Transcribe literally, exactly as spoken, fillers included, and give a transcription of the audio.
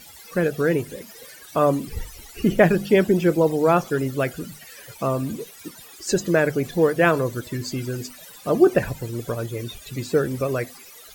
credit for anything. Um, he had a championship level roster, and he's like um, systematically tore it down over two seasons uh, with the help of LeBron James, to be certain. But like